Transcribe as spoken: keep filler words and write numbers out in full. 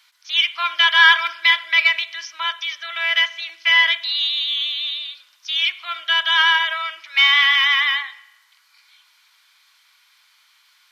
Circum dadarunt met megemitus matis dolores inferdi, circum dadarunt met